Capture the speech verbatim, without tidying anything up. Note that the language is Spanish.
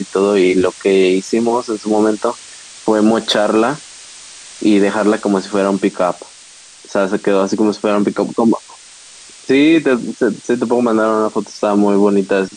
y todo, y lo que hicimos en su momento fue mocharla y dejarla como si fuera un pick-up. O sea, se quedó así como si fuera un pick-up. Como... Sí, te, te, sí, te puedo mandar una foto, estaba muy bonita.